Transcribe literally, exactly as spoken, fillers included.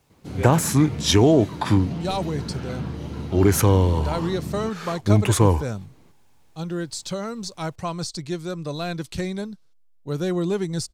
出すジョーク。俺さ、ほんとさ、Under its terms, I promised to give them the land of Canaan, where they were living as